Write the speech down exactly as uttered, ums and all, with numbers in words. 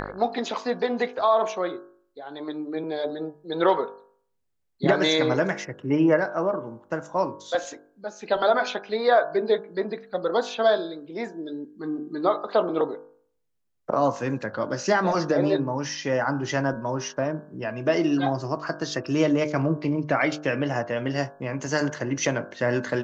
ممكن شخصيه بندكت اقرب شويه يعني من من من من روبرت يعني. لا بس كملامح شكليه لا برضه مختلف خالص. بس بس كملامح شكليه بندكت بندكت كامبرباتش شبه الانجليز من من من اكتر من روبرت. اه فهمتك. اه بس يعني ما هوش دميل، ما هوش عنده شنب، ما هوش فاهم يعني باقي المواصفات حتى الشكليه اللي هي كان ممكن انت عايز تعملها تعملها يعني. انت سهل تخليه بشنب، سهل تخليه